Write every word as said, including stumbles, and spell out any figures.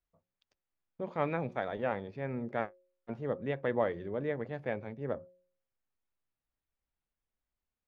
ด้วยความน่าสงสัยหลายอย่างอย่างเช่นการที่แบบเรียกไปบ่อยหรือว่าเรียกไปแค่แฟนทั้งที่แบบ